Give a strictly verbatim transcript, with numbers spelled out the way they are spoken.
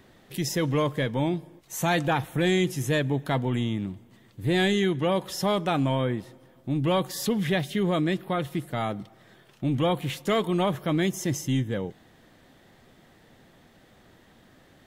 que seu bloco é bom. Sai da frente, Zé Bocabulino. Vem aí o bloco Só da Nós. Um bloco subjetivamente qualificado. Um bloco estrogonoficamente sensível.